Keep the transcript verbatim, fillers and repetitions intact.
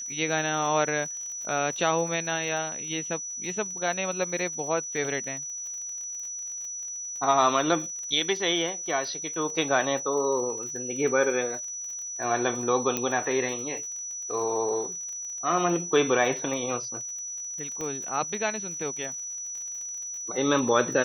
ये गाना और अ, चाहूँ मैं ना, या ये सब ये सब गाने मतलब मेरे बहुत फेवरेट हैं। हाँ मतलब ये भी सही है कि आशिकी टू के गाने तो जिंदगी भर अ, मतलब लोग गुनगुनाते ही रहेंगे। तो हाँ मतलब कोई बुराई तो नहीं है उसमें। बिल्कुल, आप भी गाने सुनते हो क्या? भाई मैं बहुत